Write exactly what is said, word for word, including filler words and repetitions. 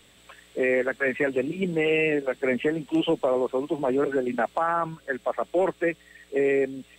eh, la credencial del I N E, la credencial incluso para los adultos mayores del INAPAM, el pasaporte, eh,